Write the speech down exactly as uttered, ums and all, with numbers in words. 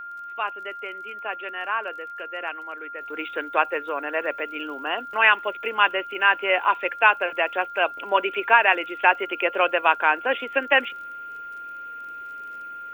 Față de tendința generală de scădere a numărului de turiști în toate zonele, repet, din lume, noi am fost prima destinație afectată de această modificare a legislației etichetelor de vacanță și suntem